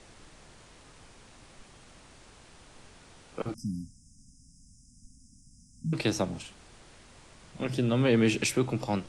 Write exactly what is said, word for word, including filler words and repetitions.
Ok, ok, ça marche. Ok, non, mais, mais je, je peux comprendre.